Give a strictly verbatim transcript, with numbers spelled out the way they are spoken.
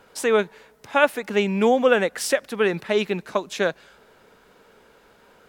They were perfectly normal and acceptable in pagan culture.